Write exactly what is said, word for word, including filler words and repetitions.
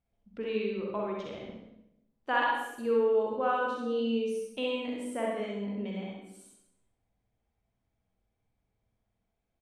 Blue Origin. That's your world news in seven minutes.